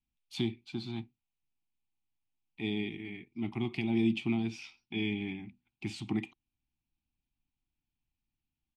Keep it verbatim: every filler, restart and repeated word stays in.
Sí, sí, sí, sí. Eh, me acuerdo que él había dicho una vez eh, que se supone que